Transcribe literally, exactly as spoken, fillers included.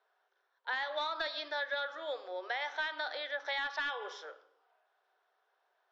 I want in the room. My hand is here house.